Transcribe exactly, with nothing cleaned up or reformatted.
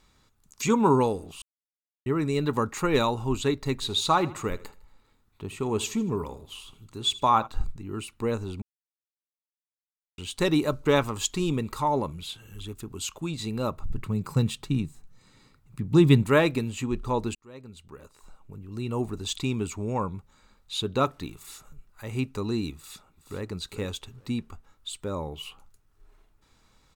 Fumaroles. Nearing the end of our trail, Jose takes a side trick to show us fumaroles. At this spot, the Earth's breath is a steady updraft of steam in columns, as if it was squeezing up between clenched teeth. If you believe in dragons, you would call this dragon's breath. When you lean over, the steam is warm, seductive. I hate to leave. Dragons cast deep spells.